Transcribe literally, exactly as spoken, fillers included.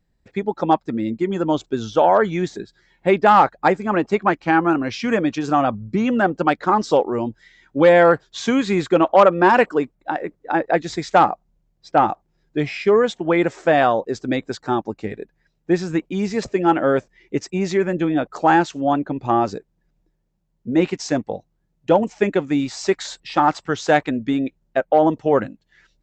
People come up to me and give me the most bizarre uses. Hey, doc, I think I'm going to take my camera and I'm going to shoot images and I'm going to beam them to my consult room where Susie's going to automatically, I, I, I just say, stop, stop. The surest way to fail is to make this complicated. This is the easiest thing on earth. It's easier than doing a class one composite. Make it simple. Don't think of the six shots per second being at all important.